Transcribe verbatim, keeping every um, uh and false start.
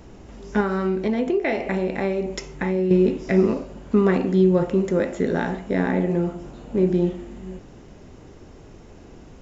Um, and I think I I I I, I might be working towards it lah. Yeah, I don't know. Maybe.